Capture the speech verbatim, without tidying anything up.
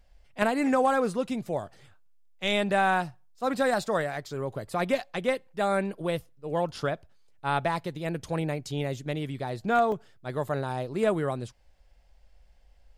And I didn't know what I was looking for. And uh, so let me tell you that story actually real quick. So I get I get done with the world trip uh, back at the end of twenty nineteen. As many of you guys know, my girlfriend and I, Leah, we were on this